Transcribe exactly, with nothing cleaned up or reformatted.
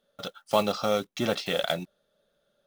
found her guilty and